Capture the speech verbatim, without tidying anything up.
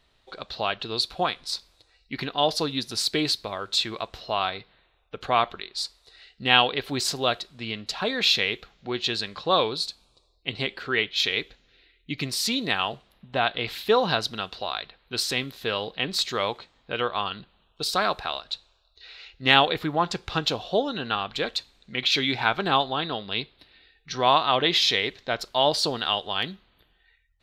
applied to those points. You can also use the spacebar to apply the properties. Now, if we select the entire shape, which is enclosed, and hit Create Shape, you can see now that a fill has been applied, the same fill and stroke that are on the style palette. Now, if we want to punch a hole in an object, make sure you have an outline only, draw out a shape that's also an outline,